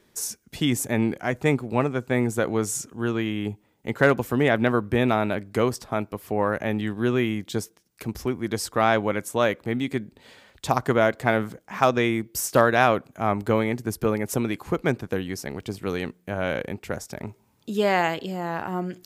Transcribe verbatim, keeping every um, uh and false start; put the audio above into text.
piece. And I think one of the things that was really incredible for me, I've never been on a ghost hunt before, and you really just completely describe what it's like. Maybe you could talk about kind of how they start out um, going into this building and some of the equipment that they're using, which is really uh, interesting. Yeah, yeah. Um,